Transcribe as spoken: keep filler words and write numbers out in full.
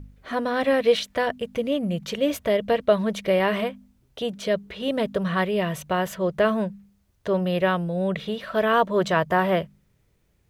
हमारा रिश्ता इतने निचले स्तर पर पहुँच गया है कि जब भी मैं तुम्हारे आस पास होता हूँ तो मेरा मूड ही खराब हो जाता है।